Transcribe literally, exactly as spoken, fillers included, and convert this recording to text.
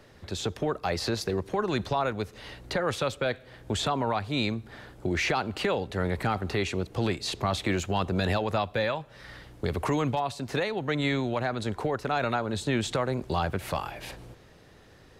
To support ISIS, they reportedly plotted with terror suspect Osama Rahim, who was shot and killed during a confrontation with police. Prosecutors want the men held without bail. We have a crew in Boston today. We'll bring you what happens in court tonight on Eyewitness News starting live at five.